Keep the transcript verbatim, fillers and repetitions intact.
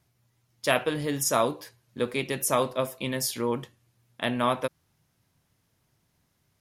Chapel Hill South, located south of Innes Road and north of